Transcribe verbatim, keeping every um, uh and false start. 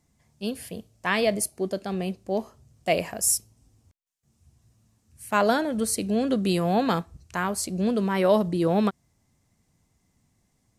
Enfim, tá? E a disputa também por terras. Falando do segundo bioma, tá? O segundo maior bioma,